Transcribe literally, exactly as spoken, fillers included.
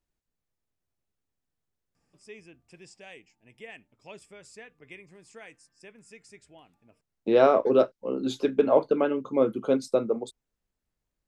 Caesar to this stage. And again, a close first set, but getting through in straights. seven six, six one. Ja, oder ich bin auch der Meinung, guck mal, du könntest dann, da musst